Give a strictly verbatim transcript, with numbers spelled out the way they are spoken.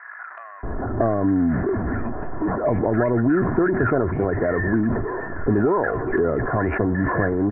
um, a, a lot of wheat, thirty percent or something like that of wheat in the world uh, comes from Ukraine.